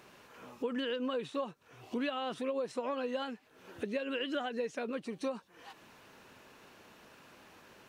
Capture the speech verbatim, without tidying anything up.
ودعي ما يصح كلها سلوى يصعون أيام الديال بعدها هذا يسمى شرطه